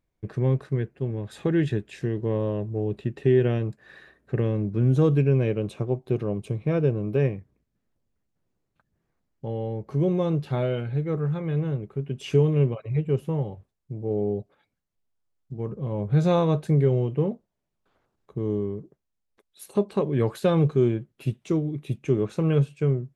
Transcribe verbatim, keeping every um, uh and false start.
그만큼의 또 막 서류 제출과 뭐 디테일한 그런 문서들이나 이런 작업들을 엄청 해야 되는데, 어, 그것만 잘 해결을 하면은 그래도 지원을 많이 해줘서, 뭐, 뭐, 어, 회사 같은 경우도 그 스타트업, 역삼 그 뒤쪽, 뒤쪽, 역삼역에서 좀